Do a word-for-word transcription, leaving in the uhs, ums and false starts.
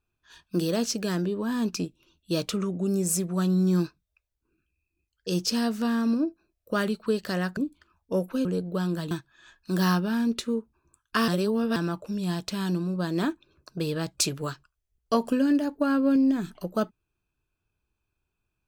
ng'era kigambibwa nti yatulugunyizibwa nnyo. Ekyavaamu kwali kwekalaka okwekola eggwanga lyonna ng'abantu alewaba amakumi ataano mu bana be battibwa. Okulonda kwa bonna okwa